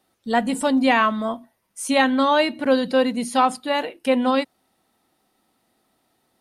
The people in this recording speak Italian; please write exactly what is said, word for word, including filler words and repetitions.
La diffondiamo, sia noi produttori di software che noi